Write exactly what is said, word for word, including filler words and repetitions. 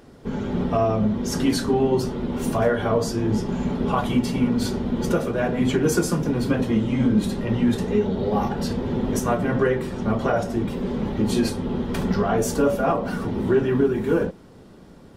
Um, ski schools, firehouses, hockey teams, stuff of that nature. This is something that's meant to be used and used a lot. It's not going to break, it's not plastic, it just dries stuff out really, really good.